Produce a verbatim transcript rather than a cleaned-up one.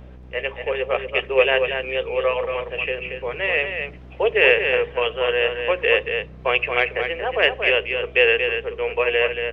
یعنی خود وقتی دولت میاد اوراق رو منتشر میکنه، خود بازار خود بانک مرکزی نباید بیاد بره دنبال